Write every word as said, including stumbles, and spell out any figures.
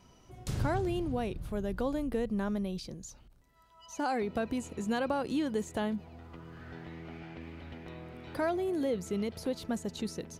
Carleen White for the Golden Good nominations. Sorry puppies, it's not about you this time. Carleen lives in Ipswich, Massachusetts.